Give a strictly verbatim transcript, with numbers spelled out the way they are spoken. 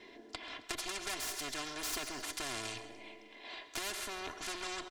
But he rested on the seventh day. Therefore the Lord